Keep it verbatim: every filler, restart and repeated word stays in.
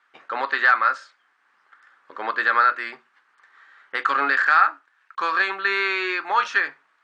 ¿Cómo te llamas? ¿O cómo te llaman a ti? Eh, קוראים לך? קוראים לי מוישה.